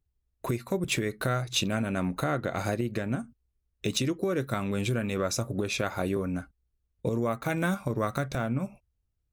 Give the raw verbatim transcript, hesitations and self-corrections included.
kuhika obucweka kinaana na mukaaga ahari igana, ekirikworeka ngu enjura neebaasa kugwa eshaaha yoona. Orwakana, orwakataano,